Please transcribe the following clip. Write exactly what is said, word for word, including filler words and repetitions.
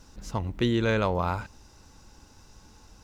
สองปีเลยเหรอวะ